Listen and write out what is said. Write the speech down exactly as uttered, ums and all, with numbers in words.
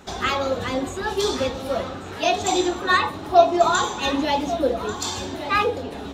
I will, I will serve you with food. Get ready to fly. Hope you all enjoy this food. Thank you.